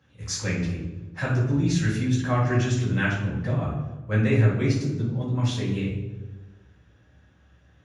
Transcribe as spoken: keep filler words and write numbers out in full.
exclaimed he. "Have the police refused cartridges to the National Guard when they have wasted them on the Marseillais?"